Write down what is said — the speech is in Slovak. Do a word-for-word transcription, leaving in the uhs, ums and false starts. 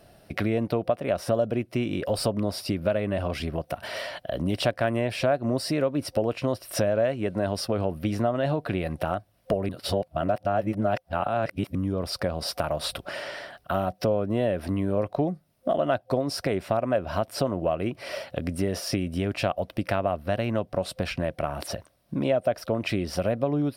klientov patria celebrity i osobnosti verejného života. Nečakane však musí robiť spoločnosť dcére jedného svojho významného klienta, newyorského starostu. A to nie v New Yorku, ale na konskej farme v Hudson Valley, kde si dievča odpikáva verejno prospešné práce. Mia tak skončí s rebelujúcim